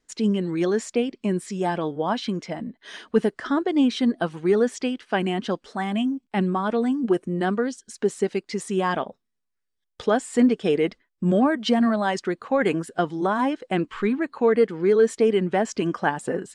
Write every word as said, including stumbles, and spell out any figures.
investing in real estate in Seattle, Washington, with a combination of real estate financial planning and modeling with numbers specific to Seattle, plus syndicated, more generalized recordings of live and pre-recorded real estate investing classes